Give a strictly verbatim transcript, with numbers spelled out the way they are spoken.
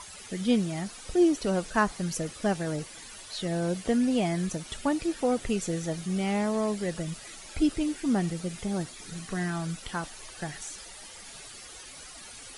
Virginia, pleased to have caught them so cleverly, showed them the ends of twenty-four pieces of narrow ribbon peeping from under the delicately brown top crust.